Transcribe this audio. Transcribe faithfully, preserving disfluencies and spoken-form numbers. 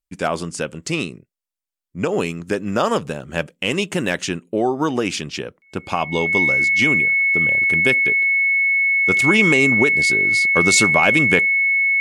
two thousand seventeen, knowing that none of them have any connection or relationship to Pablo Velez Junior, the man convicted. The three main witnesses are the surviving victim